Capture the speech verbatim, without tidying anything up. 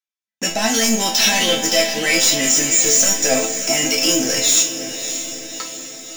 The bilingual title of the declaration is in Sesotho and English.